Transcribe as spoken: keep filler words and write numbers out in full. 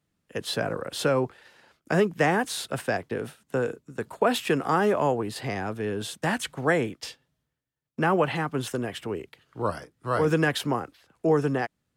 et cetera. So I think that's effective. The the question I always have is, that's great. Now what happens the next week? Right, right. Or the next month, or the next.